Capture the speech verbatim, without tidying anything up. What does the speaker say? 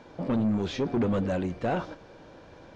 Mon émotion pour demander à l'État